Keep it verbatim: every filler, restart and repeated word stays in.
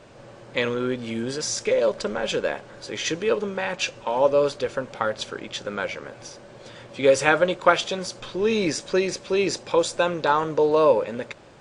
and we would use a scale to measure that. So you should be able to match all those different parts for each of the measurements. If you guys have any questions, please, please, please post them down below in the